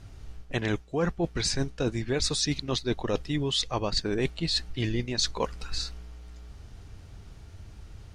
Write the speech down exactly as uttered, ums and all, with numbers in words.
En el cuerpo presenta diversos signos decorativos a base de X y líneas cortas.